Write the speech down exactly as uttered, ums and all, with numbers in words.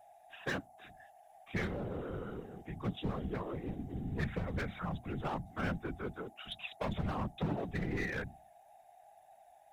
sätt que continue à y avoir une effervescence présentement de, de, de tout ce qui se passe en entour des